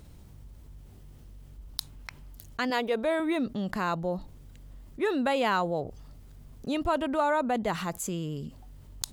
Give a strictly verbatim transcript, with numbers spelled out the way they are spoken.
Anadwober wim nkaabɔ. Wim bɛyɛ awɔw. Nyimpa dodow ara bɛda hatee.